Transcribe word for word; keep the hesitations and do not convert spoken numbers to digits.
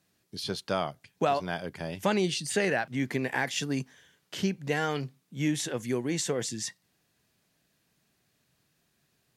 It's just dark. Well, isn't that okay? Funny you should say that. You can actually keep down use of your resources